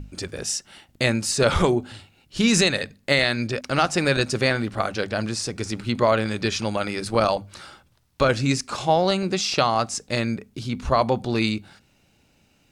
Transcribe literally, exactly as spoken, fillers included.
to this. And so he's in it. And I'm not saying that it's a vanity project. I'm just saying because he brought in additional money as well. But he's calling the shots, and he probably